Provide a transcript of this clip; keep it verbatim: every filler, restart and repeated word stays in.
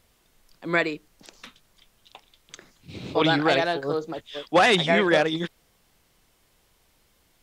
I'm ready. What Hold are on, you ready I gotta for? Close my Why are you ready? You're